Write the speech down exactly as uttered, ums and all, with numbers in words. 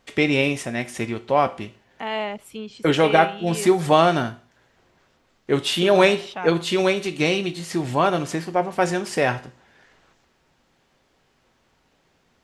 experiência, né, que seria o top, É, sim, eu X P, jogar com isso. Sylvana. Eu tinha um, end, eu Relaxar. tinha um endgame de Sylvana, não sei se eu tava fazendo certo.